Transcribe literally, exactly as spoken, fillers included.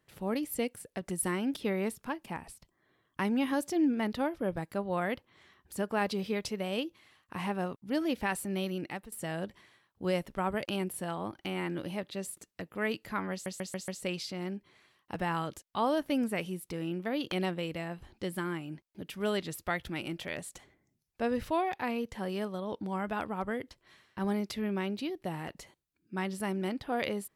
forty-six of Design Curious Podcast. I'm your host and mentor, Rebecca Ward. I'm so glad you're here today. I have a really fascinating episode with Robert Ansel, and we have just a great conversation about all the things that he's doing, very innovative design, which really just sparked my interest. But before I tell you a little more about Robert, I wanted to remind you that my design mentor is